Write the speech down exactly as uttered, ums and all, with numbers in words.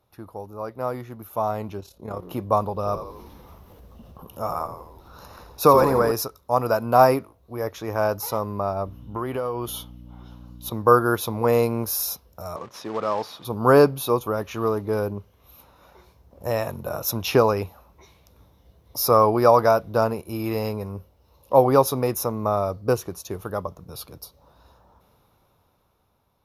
too cold. They're like, no, you should be fine. Just, you know, keep bundled up. Uh, so anyways, on to that night, we actually had some uh, burritos, some burgers, some wings. Uh, let's see what else. Some ribs. Those were actually really good. And uh, some chili. So we all got done eating. And oh, we also made some uh, biscuits too. Forgot about the biscuits.